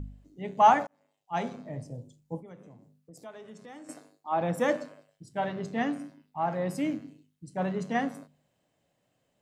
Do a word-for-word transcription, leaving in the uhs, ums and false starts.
एक part I S H. Okay बच्चों, इसका रेजिस्टेंस आर एस एच, इसका रेजिस्टेंस आर ए सी, इसका रेजिस्टेंस